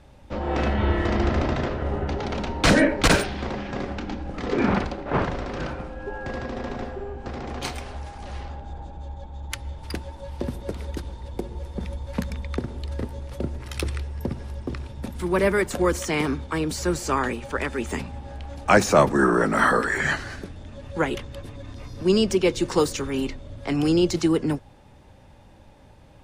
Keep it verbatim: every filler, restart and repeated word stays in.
For whatever it's worth, Sam, I am so sorry for everything. I thought we were in a hurry. Right. We need to get you close to Reed, and we need to do it in a